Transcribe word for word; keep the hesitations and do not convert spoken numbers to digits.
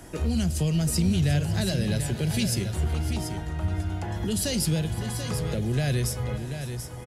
una forma similar a la de la superficie. Los icebergs tabulares